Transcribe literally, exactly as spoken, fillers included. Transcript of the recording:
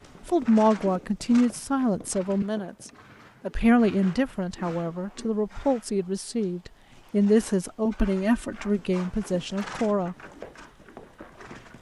Muffled Magua continued silent several minutes, apparently indifferent, however, to the repulse he had received in this his opening effort to regain possession of Cora.